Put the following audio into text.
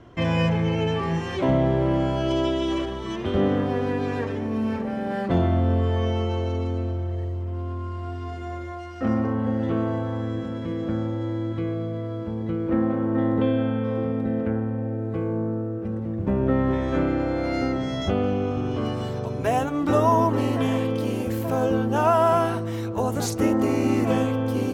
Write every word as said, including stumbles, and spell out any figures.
Meðan blómin ekki fölna og það styttir ekki